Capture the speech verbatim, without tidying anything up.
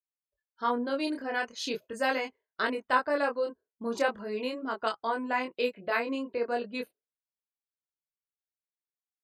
हांव नवीन घरांत शिफ्ट जालें आनी ताका लागून म्हज्या भयणीन म्हाका ऑनलायन एक डायनींग टेबल गिफ्ट